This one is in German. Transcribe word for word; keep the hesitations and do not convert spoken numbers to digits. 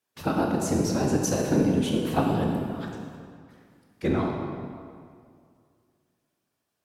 Pfarrer bzw. zur evangelischen Pfarrerin gemacht. Genau.